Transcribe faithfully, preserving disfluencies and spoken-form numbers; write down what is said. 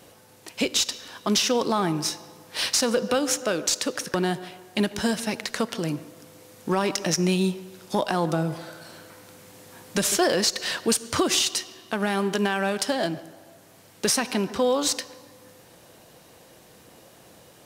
hitched on short lines, so that both boats took the corner in a perfect coupling, right as knee or elbow. The first was pushed around the narrow turn. The second paused